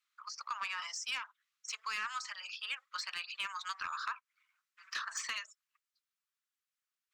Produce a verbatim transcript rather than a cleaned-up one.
justo como yo decía, si pudiéramos elegir, pues elegiríamos no trabajar. Entonces,